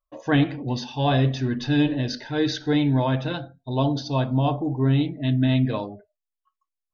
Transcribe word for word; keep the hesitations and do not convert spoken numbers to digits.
Frank was hired to return as co-screenwriter alongside Michael Green and Mangold.